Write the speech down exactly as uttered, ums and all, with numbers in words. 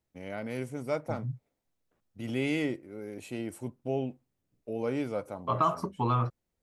Yani herifin Hı zaten hı. bileği e, şeyi futbol olayı zaten Adam başlangıç. futbol evet.